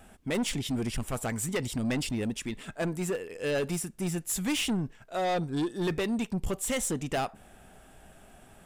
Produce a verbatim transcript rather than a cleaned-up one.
menschlichen, würde ich schon fast sagen, es sind ja nicht nur Menschen, die da mitspielen, ähm, diese, äh, diese, diese zwischen ähm, lebendigen Prozesse, die da